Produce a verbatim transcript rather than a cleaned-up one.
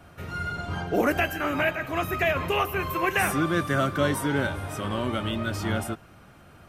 俺たちの生まれたこの世界をどうするつもりだ。全て破壊する。その方がみんな幸せ。